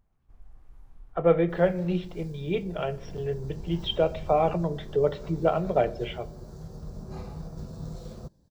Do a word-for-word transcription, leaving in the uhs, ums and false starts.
Aber wir können nicht in jeden einzelnen Mitgliedstaat fahren und dort diese Anreize schaffen.